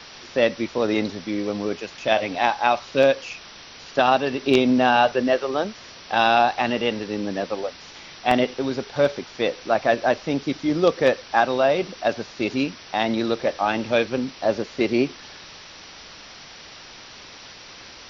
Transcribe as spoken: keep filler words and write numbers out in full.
said before the interview when we were just chatting, our, our search started in uh, the Netherlands uh, and it ended in the Netherlands. And it, it was a perfect fit. Like, I, I think if you look at Adelaide as a city and you look at Eindhoven as a city,